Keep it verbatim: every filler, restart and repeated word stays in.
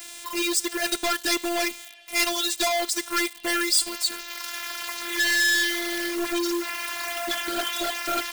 He used to grab the birthday boy, handling his dogs, the great Barry Switzer.